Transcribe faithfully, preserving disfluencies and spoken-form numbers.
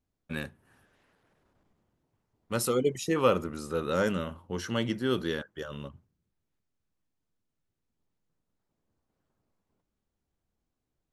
Yani mesela öyle bir şey vardı bizde de aynen. Hoşuma gidiyordu yani bir yandan.